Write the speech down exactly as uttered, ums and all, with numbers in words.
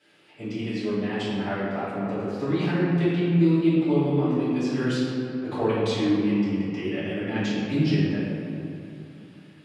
Indeed is your matching and hiring platform with over three hundred fifty million global monthly visitors, according to Indeed data, and a matching engine that